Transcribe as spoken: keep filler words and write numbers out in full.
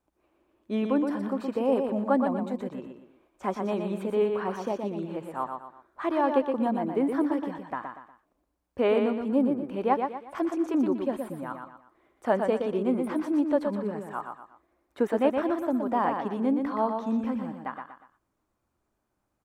일본 전국시대의 봉건 영주들이 자신의 위세를 과시하기 위해서 화려하게 꾸며 만든 선박이었다. 배의 높이는 대략 삼 층쯤 높이였으며 전체 길이는 삼십 미터 정도여서 조선의 판호선보다 길이는 더 긴 편이었다.